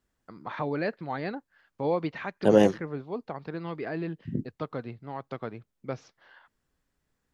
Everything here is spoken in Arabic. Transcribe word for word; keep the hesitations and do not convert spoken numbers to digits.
محولات معينة. فهو بيتحكم من تمام. الآخر في الفولت عن طريق إن هو بيقلل الطاقة دي، نوع الطاقة دي بس.